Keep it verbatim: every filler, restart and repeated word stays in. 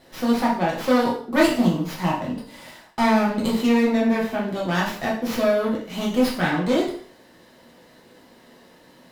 So let's talk about it. So great things happened. Um, if you remember from the last episode, Hank is grounded.